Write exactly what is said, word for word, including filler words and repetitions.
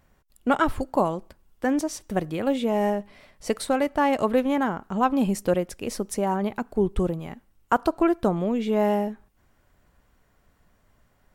No a Foucault, ten zase tvrdil, že sexualita je ovlivněna hlavně historicky, sociálně a kulturně. A to kvůli tomu, že